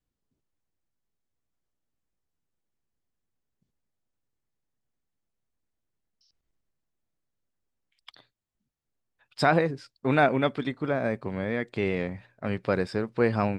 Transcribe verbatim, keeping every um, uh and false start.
¿Sabes? Una, una película de comedia que a mi parecer, pues, aun,